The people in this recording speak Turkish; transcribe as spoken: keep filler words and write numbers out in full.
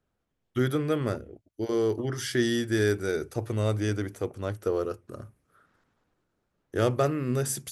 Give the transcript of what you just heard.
Duydun değil mi? U- Ur şeyi diye de tapınağı diye de bir tapınak da var hatta. Ya ben nasip